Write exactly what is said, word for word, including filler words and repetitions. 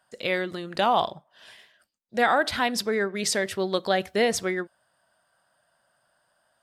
heirloom doll. There are times where your research will look like this, where you're